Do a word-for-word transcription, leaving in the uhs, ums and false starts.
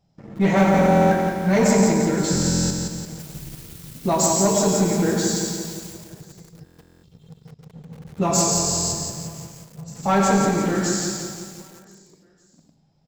You have nine centimeters plus twelve centimeters plus five centimeters